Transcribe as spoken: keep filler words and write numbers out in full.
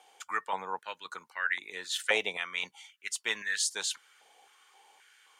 grip on the Republican Party is fading. I mean, it's been this this